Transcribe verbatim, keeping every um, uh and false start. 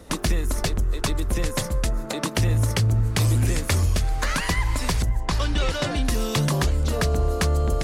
It is, it, it, it is, it, it is, it, it is.